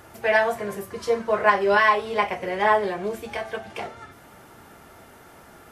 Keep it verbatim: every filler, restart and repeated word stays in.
Esperamos que nos escuchen por Radio A I, la Catedral de la Música Tropical.